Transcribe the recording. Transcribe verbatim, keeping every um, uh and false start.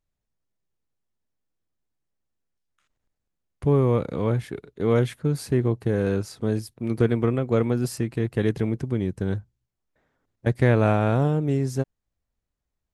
Pô, eu, eu acho, eu acho que eu sei qual que é essa, mas não tô lembrando agora, mas eu sei que, que a letra é muito bonita, né? Aquela amizade.